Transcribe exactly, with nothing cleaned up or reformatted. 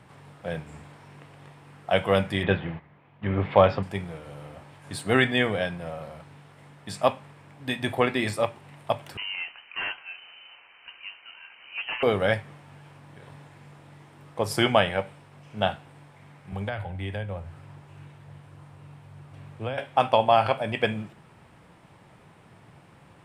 and I guarantee that you you will find something uh, is very new and uh, is up the, the quality is up up to right ก็ซื้อใหม่ครับนะมึงได้ของดีแน่นอนและอันต่อมาครับอันนี้เป็น